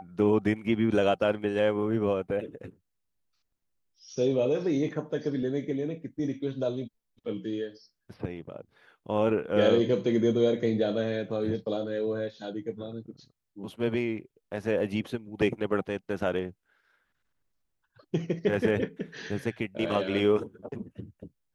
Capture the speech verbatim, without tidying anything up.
दो दिन की भी लगातार मिल जाए वो भी बहुत है। सही बात है भाई, एक हफ्ता कभी लेने के लिए ना कितनी रिक्वेस्ट डालनी पड़ती है। सही बात। और यार एक हफ्ते की दे दो यार, कहीं जाना है, थोड़ा ये प्लान है, वो है, शादी का प्लान है कुछ। उसमें भी ऐसे अजीब से मुंह देखने पड़ते हैं इतने सारे, जैसे जैसे किडनी हाँ मांग ली यार। हो।